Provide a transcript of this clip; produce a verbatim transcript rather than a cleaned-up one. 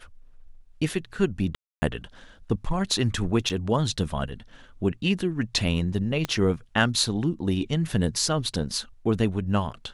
If it could be divided, the parts into which it was divided would either retain the nature of absolutely infinite substance, or they would not.